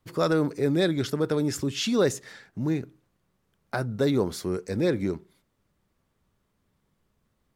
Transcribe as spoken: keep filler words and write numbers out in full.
вкладываем энергию, чтобы этого не случилось, мы отдаем свою энергию